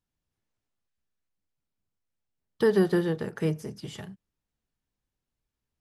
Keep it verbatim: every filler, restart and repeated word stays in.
对对对对对，可以自己选。